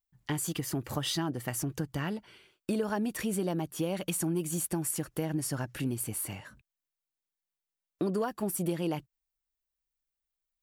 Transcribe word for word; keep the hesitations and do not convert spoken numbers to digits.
ainsi que son prochain de façon totale, il aura maîtrisé la matière et son existence sur Terre ne sera plus nécessaire. On doit considérer la